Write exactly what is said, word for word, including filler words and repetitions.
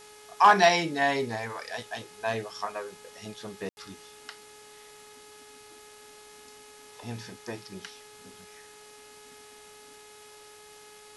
Ah, nee, nee, nee. Nee, we gaan naar Hint van Beckley. Hint van Beckley.